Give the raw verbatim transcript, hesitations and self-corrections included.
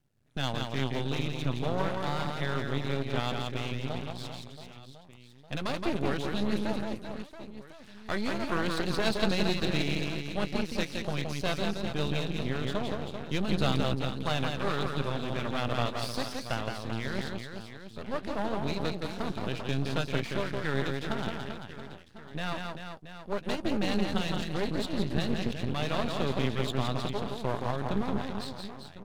Technology will lead to more on-air radio jobs being lost. And it might be worse than you think. Our universe is estimated to be twenty-six point seven billion years old. Humans on the planet Earth have only been around about six thousand years. But look at all we've accomplished in such a short period of time. Now, what may be mankind's greatest invention might also be responsible for our demise.